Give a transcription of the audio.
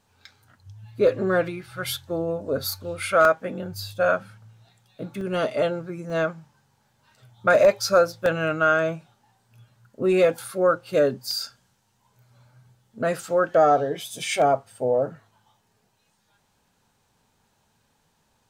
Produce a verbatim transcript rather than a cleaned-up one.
getting ready for school with school shopping and stuff. I do not envy them. My ex-husband and I, we had four kids, my four daughters to shop for.